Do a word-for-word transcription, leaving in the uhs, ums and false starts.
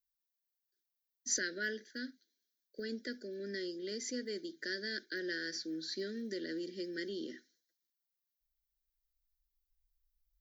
Zabalza cuenta con una iglesia dedicada a la Asunción de la Virgen María.